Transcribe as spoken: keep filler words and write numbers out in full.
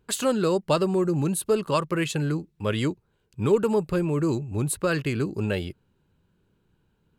రాష్ట్రంలో పదమూడు మున్సిపల్ కార్పొరేషన్లు మరియు నూట ముప్పై మూడు మున్సిపాలిటీలు ఉన్నాయి.